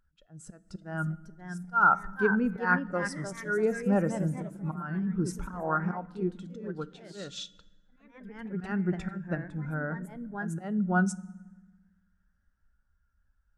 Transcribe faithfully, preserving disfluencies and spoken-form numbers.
and said to them, Stop, give me back those mysterious medicines of mine, whose power helped you to do what you wished. The man returned them to her, and then once